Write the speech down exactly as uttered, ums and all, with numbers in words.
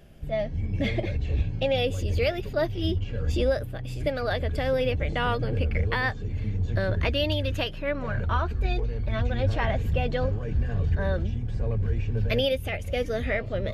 So, anyway, she's really fluffy. She looks like she's gonna look like a totally different dog when we pick her up. Um, I do need to take her more often, and I'm gonna try to schedule. Um, I need to start scheduling her appointments